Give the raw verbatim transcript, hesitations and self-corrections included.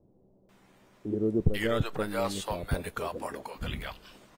ఈరోజు ప్రజాస్వామ్యాన్ని కాపాడుకోగలిగాం.